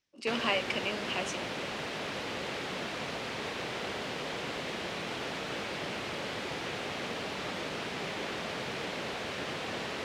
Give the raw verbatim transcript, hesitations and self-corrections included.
就还肯定还行。